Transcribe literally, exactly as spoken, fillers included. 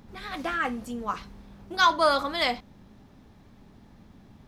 หน้าด้านจริงว่ะมึงเอาเบอร์เขาไม่เลย